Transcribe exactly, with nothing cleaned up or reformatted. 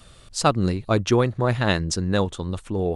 Suddenly, I joined my hands and knelt on the floor.